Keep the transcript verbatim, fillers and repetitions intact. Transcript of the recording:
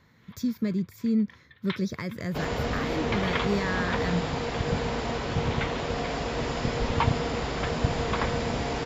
Alternativmedizin wirklich als Ersatz ein oder eher ähm,